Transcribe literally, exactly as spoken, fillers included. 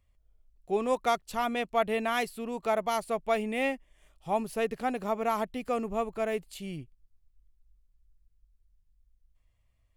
कोनो कक्षामे पढ़ेनाइ शुरू करबासँ पहिने हम सदिखन घबराहटिक अनुभव करैत छी।